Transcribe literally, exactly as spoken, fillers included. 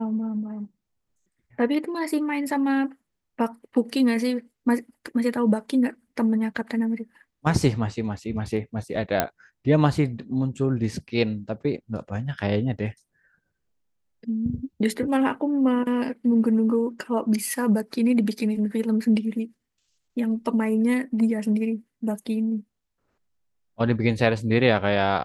Paham, paham, paham. Tapi itu masih main sama Bak Buki nggak sih? Masih masih tahu Bucky nggak, temennya Kapten Amerika? Masih, masih, masih, masih, masih ada. Dia masih muncul di skin, tapi nggak banyak kayaknya deh. Hmm, Justru malah aku menunggu-nunggu kalau bisa Bucky ini dibikinin film sendiri, yang pemainnya dia sendiri, Bucky ini. Oh, dibikin seri sendiri ya, kayak